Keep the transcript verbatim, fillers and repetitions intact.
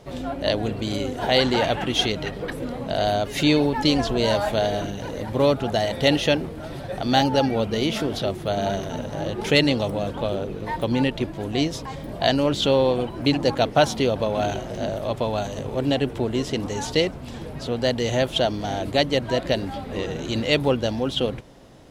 uh, will be highly appreciated. A uh, few things we have uh, brought to their attention. Among them were the issues of uh, training of our co- community police, and also build the capacity of our uh, of our ordinary police in the state, so that they have some uh, gadget that can uh, enable them also.